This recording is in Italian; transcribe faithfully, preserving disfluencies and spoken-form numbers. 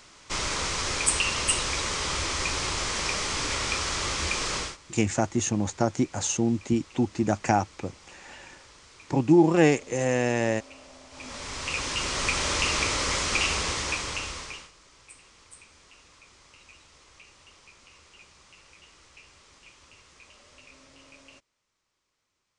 che infatti sono stati assunti tutti da Cap. Produrre eh,